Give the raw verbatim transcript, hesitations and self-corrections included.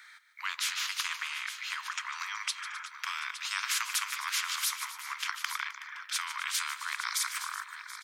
which he can't be here with Williams, but he has shown some flashes of some number one type play. So it's a great asset for our